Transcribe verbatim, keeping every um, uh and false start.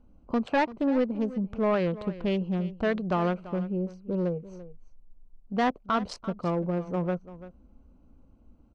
contracting with his employer to pay him thirty dollars for his release. That obstacle was over.